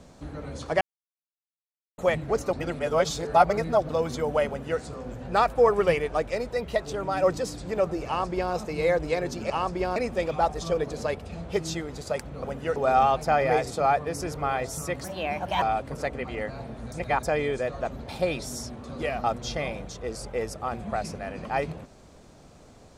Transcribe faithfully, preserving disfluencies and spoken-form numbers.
I got quick. What's the what blows you away when you're not Ford related? Like anything catch your mind, or just you know the ambiance, the air, the energy, ambiance, anything about the show that just like hits you, just like when you're. Well, I'll tell you. I, so I, this is my sixth year, okay. uh, consecutive year. I'll tell you that the pace yeah. of change is is unprecedented. I.